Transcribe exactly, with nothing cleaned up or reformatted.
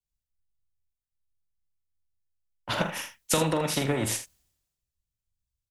中东西可以吃。